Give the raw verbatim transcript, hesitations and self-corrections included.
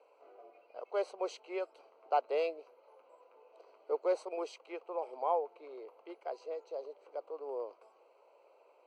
Eu conheço mosquito da dengue. Eu conheço mosquito normal que pica a gente e a gente fica todo